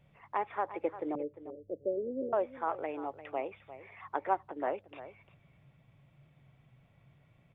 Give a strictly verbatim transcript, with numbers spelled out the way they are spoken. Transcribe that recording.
I've had to get the noise, the noise hotline up twice. I got them out.